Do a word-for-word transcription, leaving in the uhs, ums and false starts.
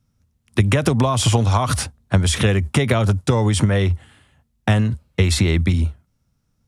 De Ghetto Blaster stond hard en we schreden Kick Out the Tories mee en A C A B.